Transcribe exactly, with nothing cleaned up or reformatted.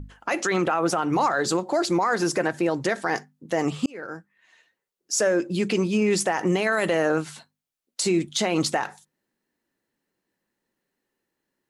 I dreamed I was on Mars. Well, of course, Mars is going to feel different than here. So you can use that narrative to change that.